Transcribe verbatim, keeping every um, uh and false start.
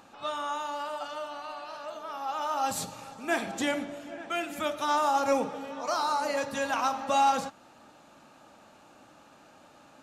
عباس نهجم بالفقار وراية العباس.